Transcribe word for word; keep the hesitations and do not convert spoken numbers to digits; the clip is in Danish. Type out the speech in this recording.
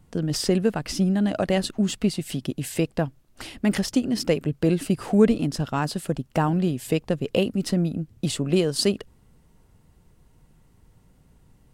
med selve vaccinerne og deres uspecifikke effekter. Men Christine Stabel-Bell fik hurtig interesse for de gavnlige effekter ved A-vitamin, isoleret set